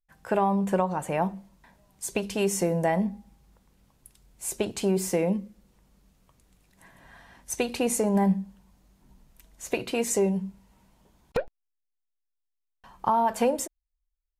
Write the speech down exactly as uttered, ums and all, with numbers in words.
그럼 들어가세요. Speak to you soon then. Speak to you soon. Speak to you soon then. Speak to you soon. 아, 제임스